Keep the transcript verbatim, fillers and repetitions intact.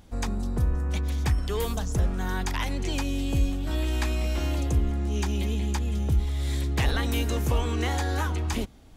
Domba sana kanti Kalangi go phone